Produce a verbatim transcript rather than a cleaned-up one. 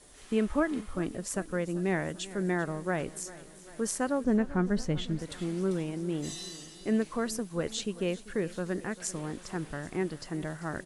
The important point of separating marriage from marital rights was settled in a conversation between Louis and me, in the course of which he gave proof of an excellent temper and a tender heart.